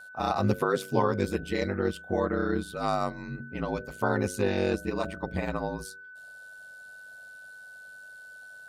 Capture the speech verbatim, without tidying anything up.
Uh, on the first floor, there's a janitor's quarters, um, you know, with the furnaces, the electrical panels.